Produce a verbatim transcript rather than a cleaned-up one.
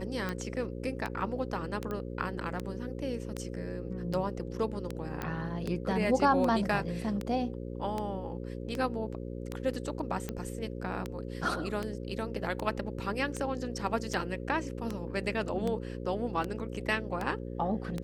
아니야, 지금 그러니까 아무것도 안 알아보, 안 알아본 상태에서 지금 너한테 물어보는 거야. 아, 일단 그래야지 뭐 호감만 네가 가진 상태? 어, 네가 뭐 그래도 조금 맛은 봤으니까 뭐, 뭐 이런 이런 게 나을 것 같아. 뭐 방향성은 좀 잡아주지 않을까 싶어서. 왜 내가 너무 너무 많은 걸 기대한 거야? 어, 그래.